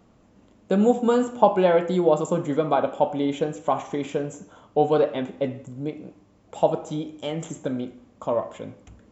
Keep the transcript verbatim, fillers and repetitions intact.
the movement's popularity was also driven by the population's frustrations over the endemic poverty and systemic corruption